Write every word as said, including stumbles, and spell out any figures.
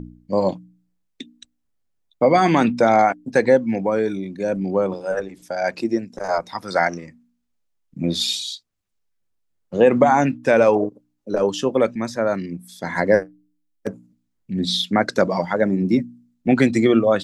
اه. فبقى ما انت انت جايب موبايل جايب موبايل غالي، فاكيد انت هتحافظ عليه. مش غير بقى انت لو لو شغلك مثلا في حاجات مش مكتب او حاجه من دي، ممكن تجيب اللي هو